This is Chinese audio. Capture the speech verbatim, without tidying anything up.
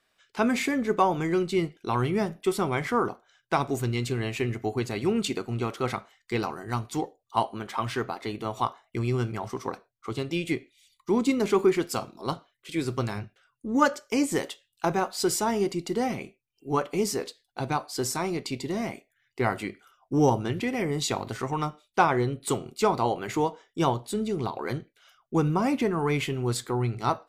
他们甚至把我们扔进老人院就算完事儿了。大部分年轻人甚至不会在拥挤的公交车上给老人让座。好，我们尝试把这一段话用英文描述出来。首先第一句，如今的社会是怎么了？这句子不难。What is it about society today? What is it about society today? 第二句，我们这代人小的时候呢，大人总教导我们说要尊敬老人。When my generation was growing up,